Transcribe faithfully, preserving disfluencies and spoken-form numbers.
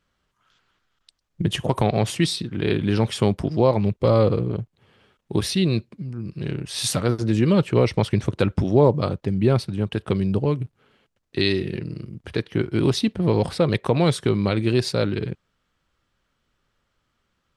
Mais tu crois qu'en en Suisse, les, les gens qui sont au pouvoir n'ont pas euh, aussi une... euh, si ça reste des humains, tu vois. Je pense qu'une fois que tu as le pouvoir, bah, t'aimes bien, ça devient peut-être comme une drogue. Et euh, peut-être que eux aussi peuvent avoir ça. Mais comment est-ce que malgré ça, les-